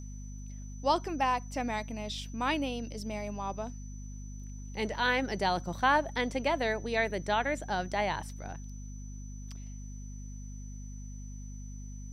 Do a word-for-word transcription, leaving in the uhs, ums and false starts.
Welcome back to Americanish. My name is Mariam Waba. And I'm Adela Kochab, and together we are the Daughters of Diaspora.